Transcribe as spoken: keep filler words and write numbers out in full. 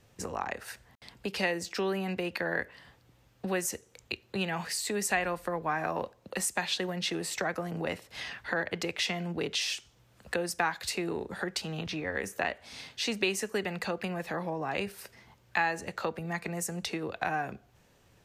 he's alive, because Julian Baker was, you know, suicidal for a while, especially when she was struggling with her addiction, which goes back to her teenage years, that she's basically been coping with her whole life as a coping mechanism to uh,